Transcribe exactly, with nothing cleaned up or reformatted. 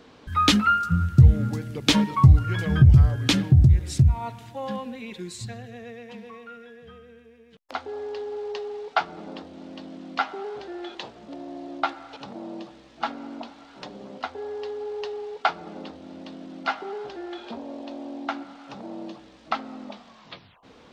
Go with the brothers, boo, you know how we do. It's not for me to say.